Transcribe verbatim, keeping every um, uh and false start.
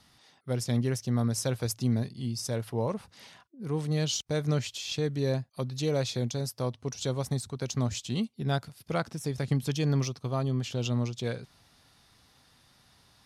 W wersji angielskiej mamy self-esteem i self-worth. Również pewność siebie oddziela się często od poczucia własnej skuteczności. Jednak w praktyce i w takim codziennym użytkowaniu myślę, że możecie